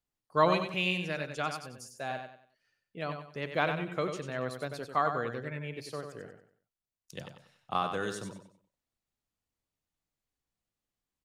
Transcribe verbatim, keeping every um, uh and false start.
growing pains and adjustments that, you know, they've got a new coach in there with Spencer Carberry. They're going to need to sort through. Yeah. Uh, there is some